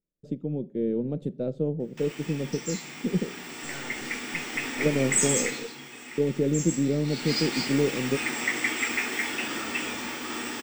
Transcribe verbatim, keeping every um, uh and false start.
así como que un machetazo, ¿sabes qué es un machete? Bueno, como, como si alguien te tirara un machete y tú lo...